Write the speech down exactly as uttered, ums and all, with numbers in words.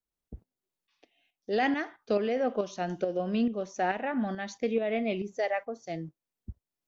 Lana Toledoko Santo Domingo Zaharra monasterioaren elizarako zen.